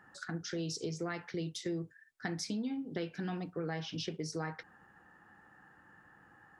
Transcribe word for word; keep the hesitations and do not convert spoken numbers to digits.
countries is likely to continue. The economic relationship is likely